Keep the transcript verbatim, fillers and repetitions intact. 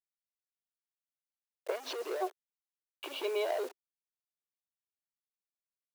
¿En serio? ¡Qué genial!